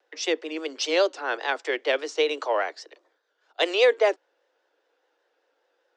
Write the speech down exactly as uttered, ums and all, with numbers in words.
hardship and even jail time after a devastating car accident. A near-death